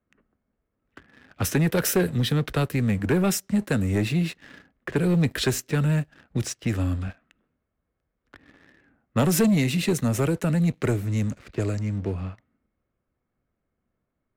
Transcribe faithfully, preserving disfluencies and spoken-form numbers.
A stejně tak se můžeme ptát i my, kde je vlastně ten Ježíš, kterého my křesťané uctíváme. Narození Ježíše z Nazareta není prvním vtělením Boha.